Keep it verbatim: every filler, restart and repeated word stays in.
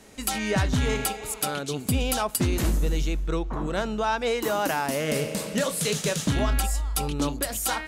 Viajei, um final feliz, velejei procurando a melhora, é. Eu sei que é forte, não peça